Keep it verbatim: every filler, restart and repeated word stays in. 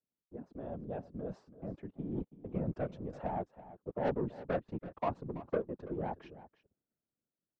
"Yes, ma'am, yes, miss," answered he, again touching his hat, with all the respect he could possibly put into the action.